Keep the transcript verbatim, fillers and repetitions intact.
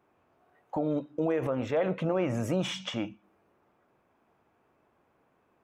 com um evangelho que não existe.